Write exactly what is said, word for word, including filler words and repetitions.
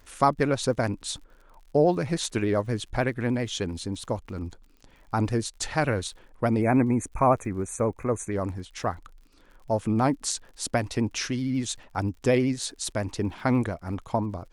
fabulous events, all the history of his peregrinations in Scotland, and his terrors when the enemy's party was so closely on his track, of nights spent in trees and days spent in hunger and combat,